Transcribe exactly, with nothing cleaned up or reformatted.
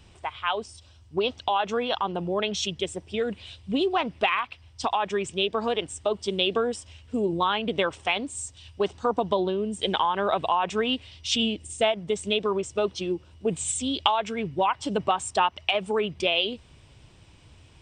the house with Audrey on the morning she disappeared. We went back to Audrey's neighborhood and spoke to neighbors who lined their fence with purple balloons in honor of Audrey. She said this neighbor we spoke to would see Audrey walk to the bus stop every day